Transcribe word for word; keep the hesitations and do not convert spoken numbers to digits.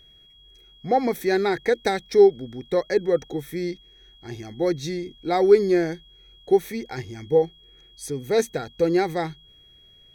Mɔmefia na keta tso bubutɔ Edward Kofi Ahiãbɔ dzi la woe nye Kofi Ahiãbɔ, Sylvester Tonyava,